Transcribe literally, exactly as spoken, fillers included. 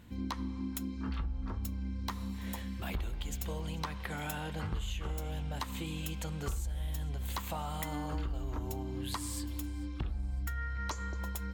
My dog is pulling my car out on the shore, and my feet on the sand that follows.